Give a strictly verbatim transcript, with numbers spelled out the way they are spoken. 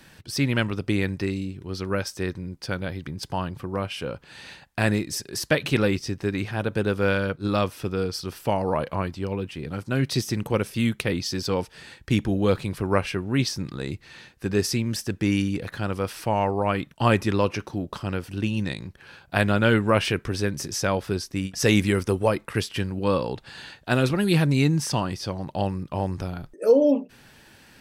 A senior member of the B N D was arrested and turned out he'd been spying for Russia. And it's speculated that he had a bit of a love for the sort of far-right ideology. And I've noticed in quite a few cases of people working for Russia recently that there seems to be a kind of a far-right ideological kind of leaning. And I know Russia presents itself as the saviour of the white Christian world. And I was wondering if you had any insight on, on, on that. All